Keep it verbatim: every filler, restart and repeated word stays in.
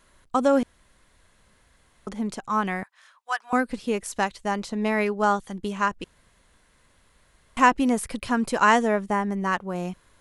Although he held him to honor, what more could he expect than to marry wealth and be happy? Happiness could come to either of them in that way.